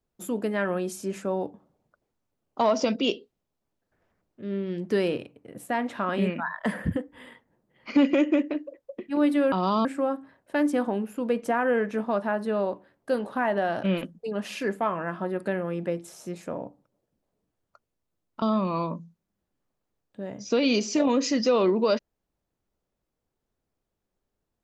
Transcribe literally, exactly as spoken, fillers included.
素更加容易吸收。哦，选 B。嗯，对，三长一短，嗯。因为就是哦。说番茄红素被加热了之后，它就更快的进嗯行了释放，然后就更容易被吸收。嗯，对。所以西红柿就如果